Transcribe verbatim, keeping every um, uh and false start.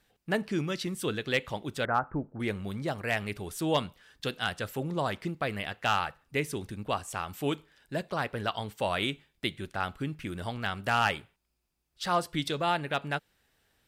นั่นคือเมื่อชิ้นส่วนเล็กๆของอุจจาระถูกเหวี่ยงหมุนอย่างแรงในโถส้วมจนอาจจะฟุ้งลอยขึ้นไปในอากาศได้สูงถึงกว่าสามฟุตและกลายเป็นละอองฝอยติดอยู่ตามพื้นผิวในห้องน้ำได้ชาร์ลส์ พีเจอร์บ้านนะครับนัก